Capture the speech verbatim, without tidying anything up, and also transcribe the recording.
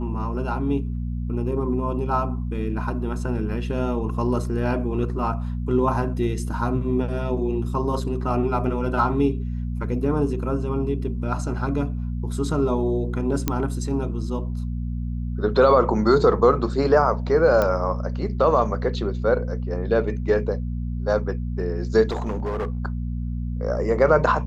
مع ولاد عمي كنا دايما بنقعد نلعب لحد مثلا العشاء ونخلص لعب ونطلع كل واحد يستحمى ونخلص ونطلع نلعب انا وولاد عمي. فكانت دايما ذكريات زمان دي بتبقى احسن حاجة، وخصوصا لو كان ناس مع نفس سنك بالظبط. كنت بتلعب على الكمبيوتر برضو في لعب كده؟ اكيد طبعا ما كانتش بتفرقك، يعني لعبة جاتا، لعبة آه، ازاي تخنق جارك. يا جدع ده حتى